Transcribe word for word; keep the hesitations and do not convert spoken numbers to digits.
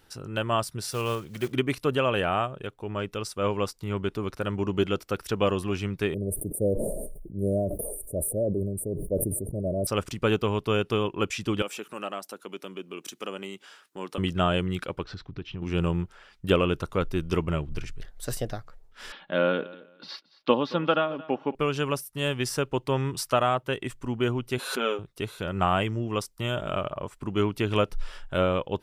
Nemá smysl, kdy, kdybych to dělal já, jako majitel svého vlastního bytu, ve kterém budu bydlet, tak třeba rozložím ty investice nějak v čase, abych nemusel platit všechno naraz. Ale v případě tohoto je to lepší to udělat všechno naraz, tak aby ten byt byl připravený, mohl tam mít nájemník a pak se skutečně už jenom dělali takové ty drobné údržby. Přesně tak. E- Z toho jsem teda pochopil, že vlastně vy se potom staráte i v průběhu těch, těch nájmů vlastně a v průběhu těch let o